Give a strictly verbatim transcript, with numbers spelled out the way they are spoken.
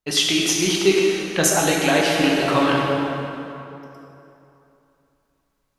Es ist stets wichtig, dass alle gleich viel bekommen.